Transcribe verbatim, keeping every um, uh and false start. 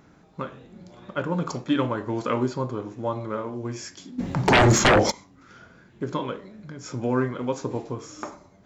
like I don't want to complete all my goals. I always want to have one where I always keep going for if not like it's boring like what's the purpose